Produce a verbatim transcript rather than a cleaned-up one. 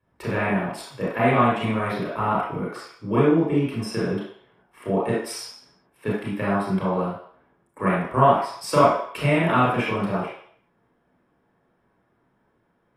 Today announced that A I-generated artworks will be considered for its fifty thousand dollars grand prize. So, can artificial intelligence